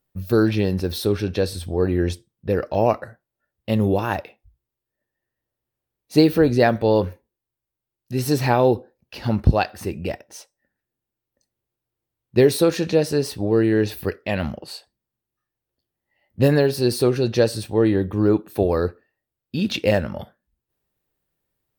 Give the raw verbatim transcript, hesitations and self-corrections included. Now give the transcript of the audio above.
versions of social justice warriors there are and why. Say, for example, this is how complex it gets. There's social justice warriors for animals. Then there's a social justice warrior group for each animal.